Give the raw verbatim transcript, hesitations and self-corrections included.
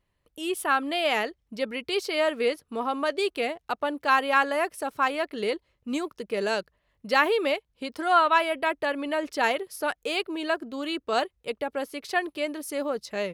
ई सामने आयल जे ब्रिटिश एयरवेज मोहम्मदीकेँ अपन कार्यालयक सफाईक लेल नियुक्त कयलक, जाहिमे हीथ्रो हवाई अड्डा टर्मिनल चारि सँ एक मीलक दूरी पर एकटा प्रशिक्षण केन्द्र सेहो छै।